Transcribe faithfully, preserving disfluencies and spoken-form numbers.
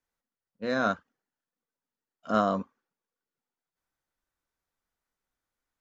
Yeah. Um,